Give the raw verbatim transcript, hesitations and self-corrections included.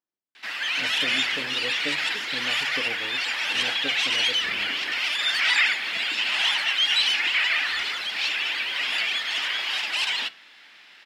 Après huit années de retraite, mon mari se réveille, il apporte son avortement.